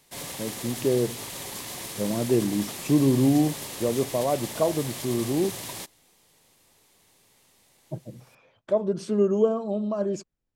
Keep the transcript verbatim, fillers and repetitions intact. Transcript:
Aqui que é, é uma delícia. Chururu, já ouviu falar de calda de chururu? Calda de chururu é um marisco